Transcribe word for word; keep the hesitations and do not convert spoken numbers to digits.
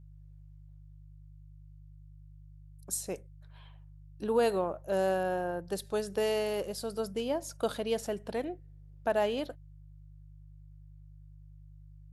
Sí. Luego, eh, después de esos dos días, cogerías el tren para ir.